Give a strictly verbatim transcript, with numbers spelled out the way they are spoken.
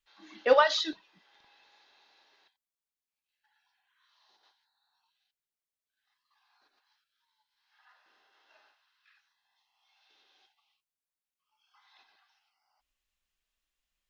Eu acho.